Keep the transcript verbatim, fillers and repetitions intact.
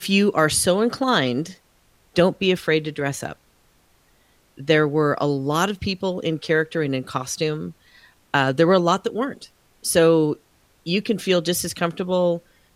if you are so inclined, don't be afraid to dress up. There were a lot of people in character and in costume. Uh, there were a lot that weren't. So you can feel just as comfortable